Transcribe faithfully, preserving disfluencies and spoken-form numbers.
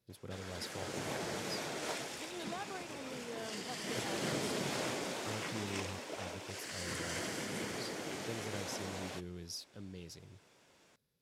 would otherwise fall through the cracks. Can you elaborate on the um, Our community advocates are uh, things that I've seen them do is amazing.